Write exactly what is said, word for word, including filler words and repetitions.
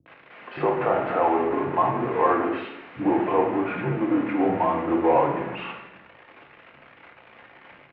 Sometimes, however, manga artists will publish individual manga volumes.